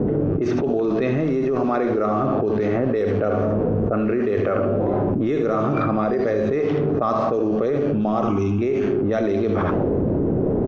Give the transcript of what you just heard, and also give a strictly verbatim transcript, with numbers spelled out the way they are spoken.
इसको बोलते हैं, ये जो हमारे ग्राहक होते हैं डेब्टर, सन्ड्री डेटर, ये ग्राहक हमारे पैसे सात सौ रुपये मार लेंगे या लेके भाग